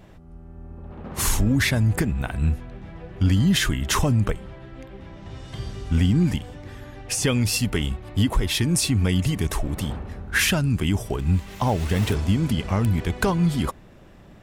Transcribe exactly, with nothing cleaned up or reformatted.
扶山艮南，离水川北。邻里，湘西北一块神奇美丽的土地，山为魂，傲然着邻里儿女的刚毅